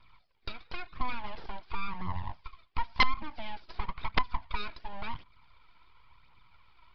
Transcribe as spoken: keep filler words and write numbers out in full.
After correlation ceremonies, the site was used for the purpose of planting